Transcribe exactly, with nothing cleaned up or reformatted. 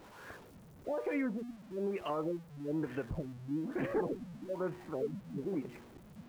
Look how you're just on the other end of the page. Well, that's so sweet.